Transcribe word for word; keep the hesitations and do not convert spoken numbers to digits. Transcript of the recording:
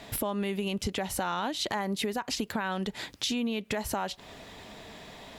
before moving into dressage, and she was actually crowned Junior Dressage